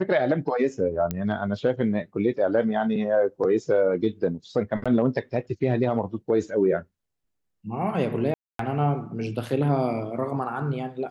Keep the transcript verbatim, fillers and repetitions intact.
فكرة إعلام كويسة، يعني أنا أنا شايف إن كلية إعلام يعني هي كويسة جدا، خصوصا كمان لو أنت اجتهدت فيها ليها مردود كويس قوي يعني. ما هي كلية، يعني انا مش داخلها رغما عني يعني، لا